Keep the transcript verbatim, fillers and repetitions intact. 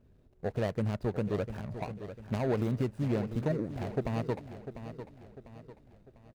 我可以来跟他做更多的谈话，然后我连接资源，提供舞台或帮他做。